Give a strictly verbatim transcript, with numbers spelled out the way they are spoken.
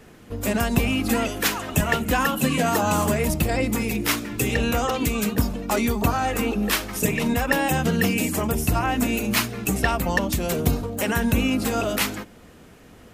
And I need you, and I'm down for you always, K B. Do you love me? Are you riding? Say you never ever leave from beside me, 'cause I want you, and I need you.